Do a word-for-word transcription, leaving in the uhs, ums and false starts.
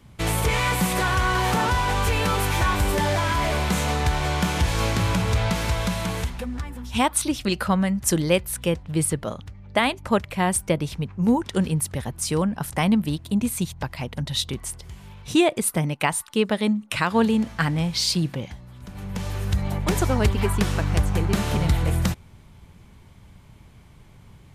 Herzlich willkommen zu Let's Get Visible, dein Podcast, der dich mit Mut und Inspiration auf deinem Weg in die Sichtbarkeit unterstützt. Hier ist deine Gastgeberin Caroline Anne Schiebel. Unsere heutige Sichtbarkeitsheldin kennen vielleicht